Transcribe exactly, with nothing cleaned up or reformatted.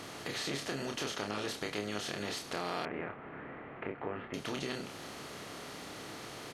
Existen muchos canales pequeños en esta área que constituyen